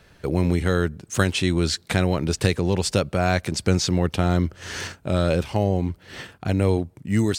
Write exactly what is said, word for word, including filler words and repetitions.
When we heard Frenchie was kind of wanting to take a little step back and spend some more time uh, at home, I know you were